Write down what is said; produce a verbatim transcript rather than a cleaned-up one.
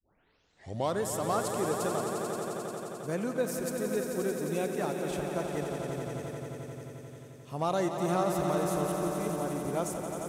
हमारे समाज की रचना वैल्यू बेस्ड सिस्टम में पूरे दुनिया के आकर्षण का केंद्र बनी है। हमारा इतिहास, हमारी संस्कृति, हमारी विरासत